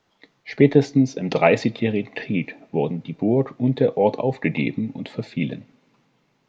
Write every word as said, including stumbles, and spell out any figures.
Spätestens im Dreißigjährigen Krieg wurden die Burg und der Ort aufgegeben und verfielen.